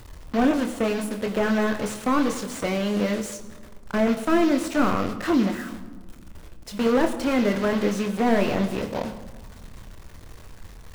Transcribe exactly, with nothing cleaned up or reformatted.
One of the things that the gamin is fondest of saying is, "I am fine and strong, come now." To be left-handed renders you very enviable.